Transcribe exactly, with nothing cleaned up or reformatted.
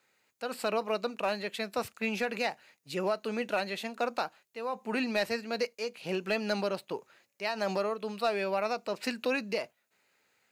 तर सर्वप्रथम ट्रान्झॅक्शनचा स्क्रीनशॉट घ्या. जेव्हा तुम्ही ट्रान्झॅक्शन करता तेव्हा पुढील मेसेजमध्ये एक हेल्पलाईन नंबर असतो. त्या नंबरवर तुमचा व्यवहाराचा तपशील त्वरित द्या.